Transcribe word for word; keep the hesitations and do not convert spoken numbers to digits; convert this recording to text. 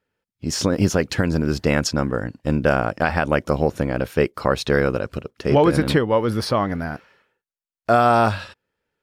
He's he's like turns into this dance number, and uh, I had like the whole thing. I had a fake car stereo that I put up tape. What was in it too? What was the song in that? Uh,